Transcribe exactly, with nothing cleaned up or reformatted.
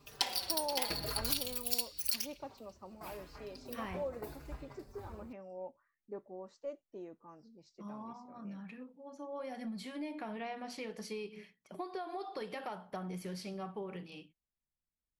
そう、あの辺を貨幣価値の差もあるし、シンガポールで稼ぎつつ、あの辺を旅行してっていう感じにしてたんですああ、よね。なるほど。いや、でもじゅうねんかん羨ましい。私、本当はもっといたかったんですよ、シンガポールに。